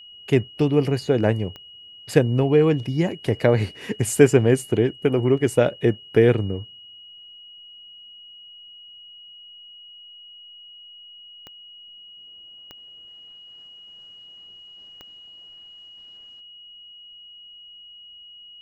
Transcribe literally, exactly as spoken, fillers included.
que todo el resto del año. O sea, no veo el día que acabe este semestre, te lo juro que está eterno.